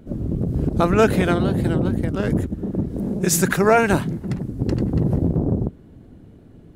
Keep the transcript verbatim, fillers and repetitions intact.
I'm looking, I'm looking, I'm looking, look. It's the Corona.